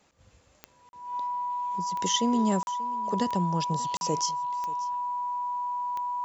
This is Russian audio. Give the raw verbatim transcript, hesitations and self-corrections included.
запиши меня в куда там можно записать